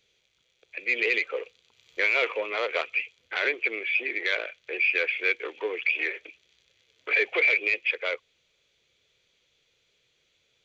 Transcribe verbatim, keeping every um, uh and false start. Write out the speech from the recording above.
haddii la heli karo ganaalkoo nala qaatay arrinta masiiriga ee siyaasadeed oo gobolka waxay ku xirneed shaqo